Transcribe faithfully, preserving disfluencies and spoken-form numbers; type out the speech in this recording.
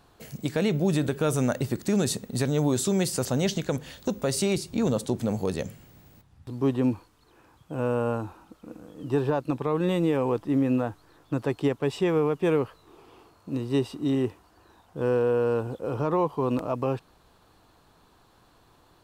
І калі будзе даказана эфектыўнасць, зерневую сумесь са сланечнікам тут пасеяць і ў наступным годзе. Будем э, держать направление вот именно на такие посевы. Во-первых, здесь и э, горох, он обогащен